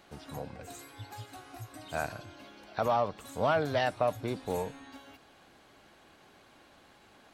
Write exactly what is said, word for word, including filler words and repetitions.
moment. Uh, about one lakh of people